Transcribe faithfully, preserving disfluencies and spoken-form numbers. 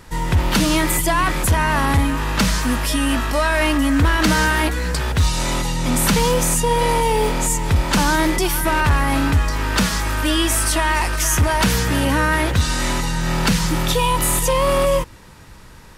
Can't stop time, you keep blurring in my mind, and spaces undefined, these tracks left behind. We can't stay